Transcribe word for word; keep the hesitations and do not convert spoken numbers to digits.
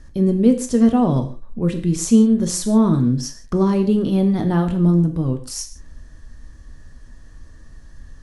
In the midst of it all were to be seen the swans gliding in and out among the boats.